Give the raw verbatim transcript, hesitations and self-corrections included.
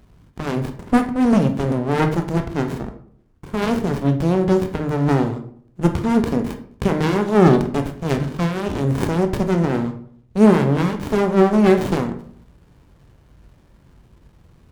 and what relief in the words of the apostle. Christ has redeemed us from the law. The conscience can now hold its head high and say to the law, you are not so holy yourself.